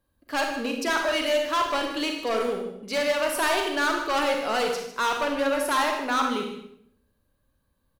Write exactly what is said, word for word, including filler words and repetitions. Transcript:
नीचा ओहि रेखा पर क्लिक करू जे व्यावसायिक नाम कहैत अछि आ अपन व्यवसायक नाम लिखू।